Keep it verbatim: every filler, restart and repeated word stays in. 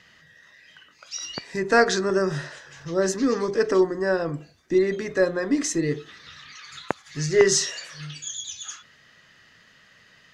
И также надо возьмем, вот это у меня перебитое на миксере. Здесь